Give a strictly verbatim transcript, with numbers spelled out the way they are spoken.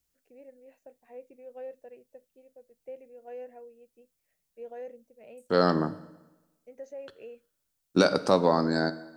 الكبير اللي بيحصل في حياتي بيغير طريقة تفكيري، فبالتالي بيغير هويتي، بيغير انتماءاتي. فعلا. انت شايف ايه؟ لا طبعا يعني